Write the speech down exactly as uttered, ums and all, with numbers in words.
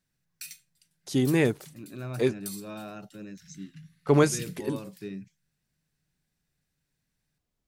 Kinect. En, en la máquina es... yo jugaba harto en eso, sí. ¿Cómo es? Deporte.